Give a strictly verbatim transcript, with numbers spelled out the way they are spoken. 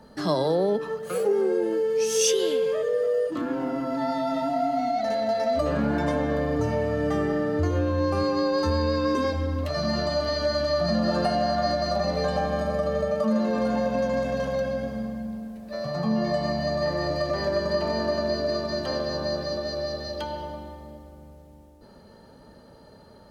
头腹泻。